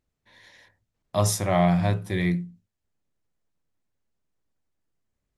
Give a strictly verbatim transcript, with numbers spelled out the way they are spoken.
أسرع هاتريك.